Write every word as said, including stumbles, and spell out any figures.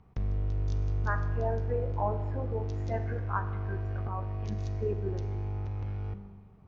McKelvey also wrote several articles about instability.